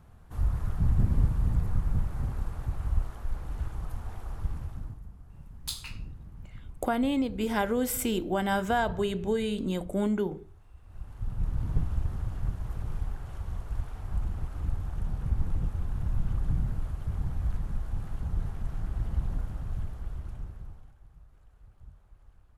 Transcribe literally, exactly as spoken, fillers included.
Kwa nini biharusi wanavaa buibui nyekundu?